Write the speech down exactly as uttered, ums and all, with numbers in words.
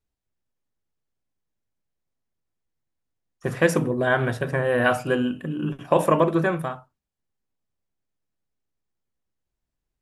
تتحسب والله يا عم، شايف إن اصل ال- الحفرة برضو تنفع.